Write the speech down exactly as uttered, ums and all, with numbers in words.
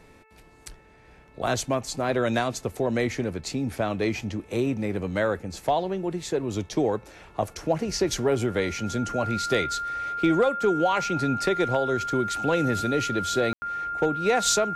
Last month, Snyder announced the formation of a teen foundation to aid Native Americans following what he said was a tour of twenty-six reservations in twenty states. He wrote to Washington ticket holders to explain his initiative, saying, quote, yes, some